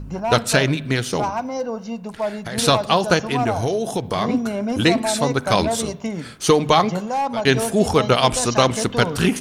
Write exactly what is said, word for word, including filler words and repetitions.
Dat zei niet meer zo. Hij zat altijd in de hoge bank, links van de kansel. Zo'n bank waarin vroeger de Amsterdamse